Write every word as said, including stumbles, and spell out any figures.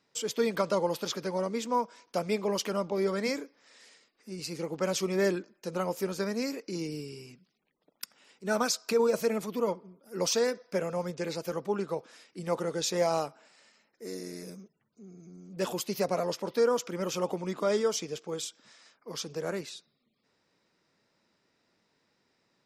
Estoy encantado con los tres que tengo ahora mismo, también con los que no han podido venir. Y si recuperan su nivel tendrán opciones de venir. Y, y nada más, ¿qué voy a hacer en el futuro? Lo sé, pero no me interesa hacerlo público y no creo que sea eh, de justicia para los porteros. Primero se lo comunico a ellos y después os enteraréis.